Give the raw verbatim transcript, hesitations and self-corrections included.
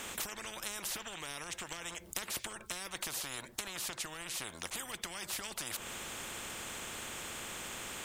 criminal and civil matters, providing expert advocacy in any situation. The Fear with Dwight Schulte.